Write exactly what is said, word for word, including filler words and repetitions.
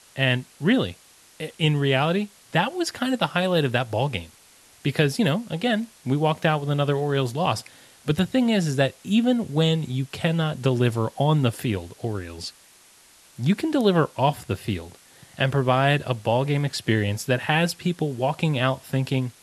And really, in reality, that was kind of the highlight of that ball game. Because, you know, again, we walked out with another Orioles loss. But the thing is, is that even when you cannot deliver on the field, Orioles, you can deliver off the field and provide a ball game experience that has people walking out thinking,